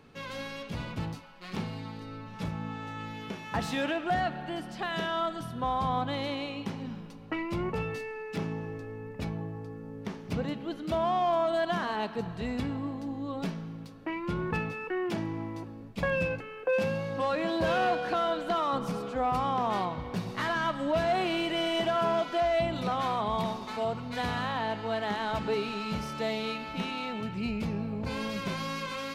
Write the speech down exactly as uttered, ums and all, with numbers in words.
I should have left this town this morning, but it was more than I could do. For your love comes on so strong, and I've waited all day long for tonight when I'll be staying here with you.